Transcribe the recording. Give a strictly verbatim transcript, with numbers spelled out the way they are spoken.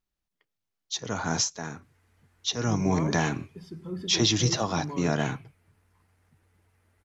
چرا هستم؟ چرا موندم؟ چجوری طاقت میارم؟